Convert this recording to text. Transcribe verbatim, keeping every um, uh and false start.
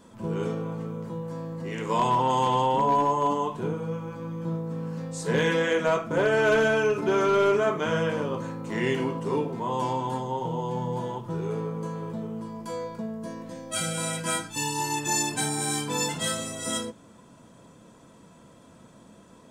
Il vente, c'est l'appel de la mer qui nous tourmente.